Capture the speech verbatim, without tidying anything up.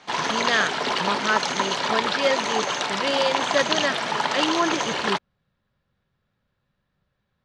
ꯅ ꯃꯍꯥꯛꯀꯤ ꯈꯣꯟꯖꯦꯜꯒꯤ ꯔꯦꯟꯖ ꯑꯗꯨꯅ ꯑꯩꯉꯣꯟꯗ ꯏꯊꯤꯜ